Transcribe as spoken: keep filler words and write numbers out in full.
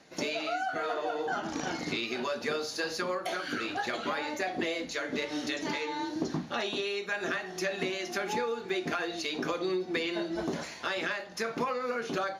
He was just a sort of preacher boy that nature didn't intend. I even had to lace her shoes because she couldn't bend. I had to pull her stock